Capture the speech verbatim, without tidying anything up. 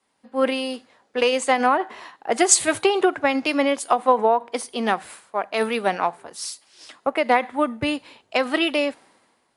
Puri place and all, uh, just fifteen to twenty minutes of a walk is enough for every one of us. Okay, that would be every day